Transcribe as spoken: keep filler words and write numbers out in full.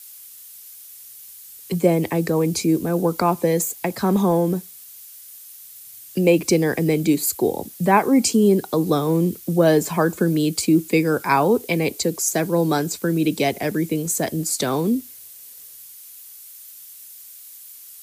Then I go into my work office, I come home, make dinner, and then do school. That routine alone was hard for me to figure out, and it took several months for me to get everything set in stone.